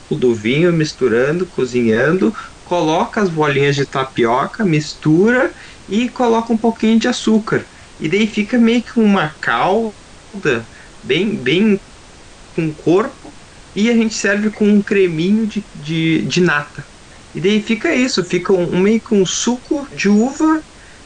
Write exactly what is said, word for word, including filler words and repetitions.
do vinho, misturando, cozinhando, coloca as bolinhas de tapioca, mistura e coloca um pouquinho de açúcar. E daí fica meio que uma calda bem, bem com corpo, e a gente serve com um creminho de, de, de nata. E daí fica isso, fica um, meio que um suco de uva